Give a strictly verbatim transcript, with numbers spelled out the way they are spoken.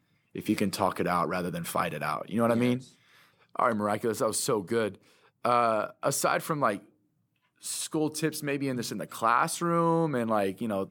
if you can talk it out rather than fight it out. You know what yes. I mean? All right, Miraculous. That was so good. Uh, aside from like school tips, maybe in this in the classroom and like, you know,